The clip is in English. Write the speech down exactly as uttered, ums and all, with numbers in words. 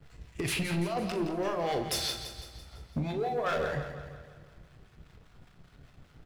If you love the world more